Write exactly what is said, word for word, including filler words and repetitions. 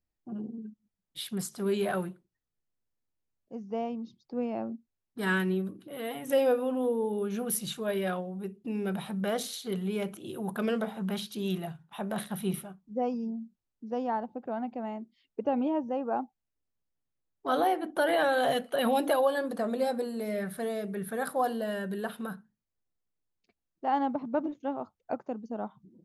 مم، مش مستوية قوي. ازاي مش مستوية قوي؟ يعني آه، زي ما بيقولوا جوسي شوية، وما بحبهاش اللي هي تقيلة، وكمان ما بحبهاش تقيلة، بحبها خفيفة. زي زي على فكرة، وانا كمان. بتعمليها ازاي بقى؟ والله بالطريقة الط- هو انت اولا بتعمليها بالفر... بالفراخ ولا باللحمة؟ لا، انا بحبها بالفراخ أك- اكتر بصراحة.